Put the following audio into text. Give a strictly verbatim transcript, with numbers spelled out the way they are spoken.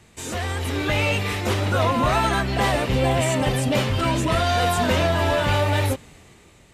Let's make the world a better place. Let's make the world. Let's make the world.